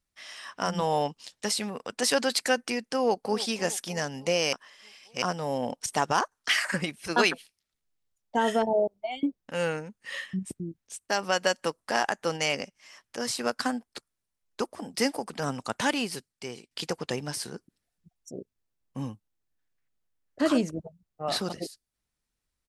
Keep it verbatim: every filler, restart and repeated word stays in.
あうん、の、私も、私はどっちかっていうと、コーヒーが好きなんで、えあの、スタバすごあ、い、スタバをね。うん。うん、スタバだとか、あとね、私は関東、どこ、全国なのか、タリーズって聞いたことあります？うん。タリーズがある。そうです。